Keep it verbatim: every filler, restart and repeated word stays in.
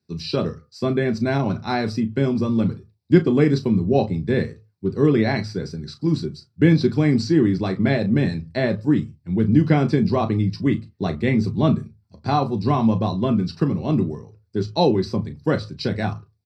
of Shudder, Sundance Now, and I F C Films Unlimited. Get the latest from The Walking Dead with early access and exclusives. Binge acclaimed series like Mad Men ad-free and with new content dropping each week, like Gangs of London, a powerful drama about London's criminal underworld. There's always something fresh to check out.